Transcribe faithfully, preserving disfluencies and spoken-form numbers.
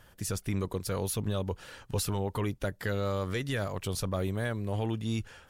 ty sa s tým dokonca osobne alebo vo svojom okolí, tak vedia, o čom sa bavíme. Mnoho ľudí